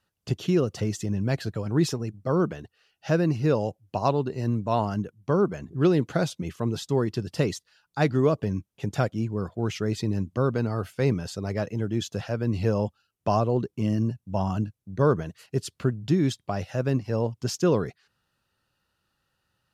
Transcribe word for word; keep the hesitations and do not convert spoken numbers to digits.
tequila tasting in Mexico, and recently bourbon. Heaven Hill Bottled in Bond Bourbon really impressed me from the story to the taste. I grew up in Kentucky where horse racing and bourbon are famous, and I got introduced to Heaven Hill Bottled in Bond Bourbon. It's produced by Heaven Hill Distillery.